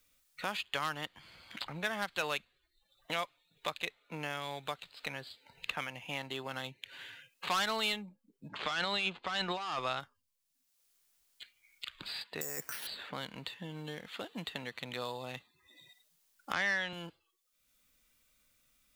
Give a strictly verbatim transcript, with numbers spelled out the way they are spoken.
Gosh darn it. I'm gonna have to, like... Oh, bucket. No, bucket's gonna come in handy when I finally in, finally find lava. Sticks, flint and tinder. Flint and tinder can go away. Iron...